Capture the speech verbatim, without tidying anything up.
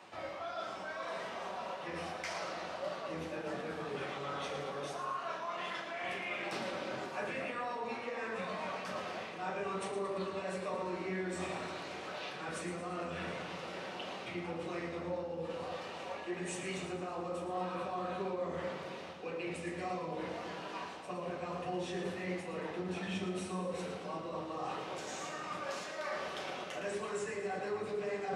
I've been here all weekend. I've been on tour for the last couple of years. I've seen a lot of people playing the role, giving speeches about what's wrong with hardcore, what needs to go, talking about bullshit things like Gucci should sucks, blah blah blah. I just want to say that there was a band that